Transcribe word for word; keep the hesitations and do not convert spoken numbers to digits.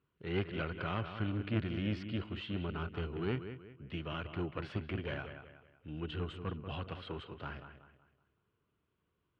ایک لڑکا فلم کی ریلیز کی خوشی مناتے ہوئے دیوار کے اوپر سے گر گیا۔ مجھے اس پر بہت افسوس ہوتا ہے۔